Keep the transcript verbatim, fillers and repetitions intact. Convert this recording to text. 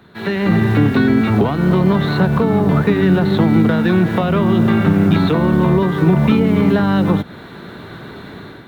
Cuando nos acoge la sombra de un farol y solo los murciélagos